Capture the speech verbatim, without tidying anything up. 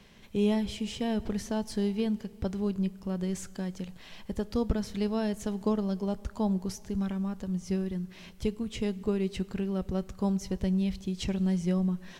И я ощущаю пульсацию вен, как подводник-кладоискатель. Этот образ вливается в горло глотком, густым ароматом зерен, тягучая горечь укрыла платком цвета нефти и чернозема.